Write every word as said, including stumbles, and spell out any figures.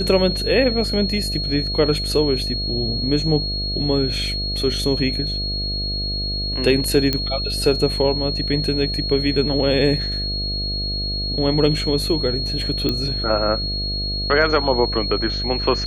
Literalmente, é basicamente isso, tipo, de educar as pessoas, tipo, mesmo umas pessoas que são ricas têm Uhum. de ser educadas de certa forma, tipo, a entender que tipo, a vida não é, não é morangos com açúcar, entendes o que eu estou a dizer? Aham. Por acaso é uma boa pergunta. Tipo, se o mundo fosse